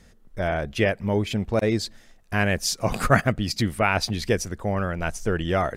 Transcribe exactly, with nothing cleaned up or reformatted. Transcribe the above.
uh, jet motion plays, and it's, oh crap, he's too fast, and just gets to the corner, and that's thirty yards.